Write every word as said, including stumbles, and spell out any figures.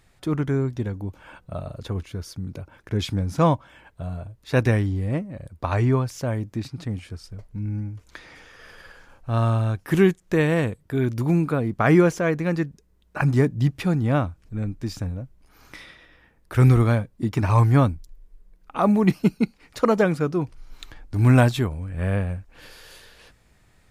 쪼르륵이라고 어, 적어주셨습니다. 그러시면서 어, 샤다이의 By Your Side 신청해 주셨어요. 음, 아, 그럴 때 그 누군가 이 By Your Side가 이제 난 네, 네 편이야 이런 뜻이잖아요. 그런 노래가 이렇게 나오면 아무리 천하장사도 눈물 나죠. 예.